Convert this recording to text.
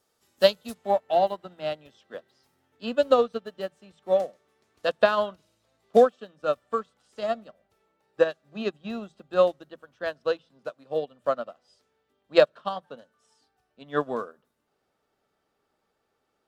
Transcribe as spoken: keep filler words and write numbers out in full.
Thank you for all of the manuscripts, even those of the Dead Sea Scroll that found portions of First Samuel that we have used to build the different translations that we hold in front of us. We have confidence in your word.